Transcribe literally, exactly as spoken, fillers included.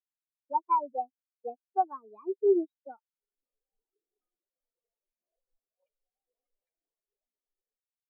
屋台で焼きそば焼いてる人。